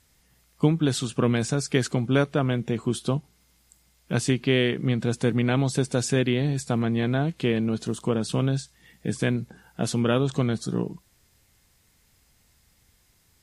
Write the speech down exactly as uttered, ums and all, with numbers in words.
Cumple sus promesas, que es completamente justo. Así que mientras terminamos esta serie esta mañana, que nuestros corazones estén asombrados con nuestro